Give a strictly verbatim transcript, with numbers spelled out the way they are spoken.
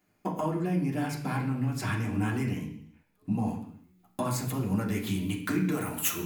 अरूलाई निराश पार्न नचाहने हुनाले नै म असफल हुनदेखि निकै डराउँछु।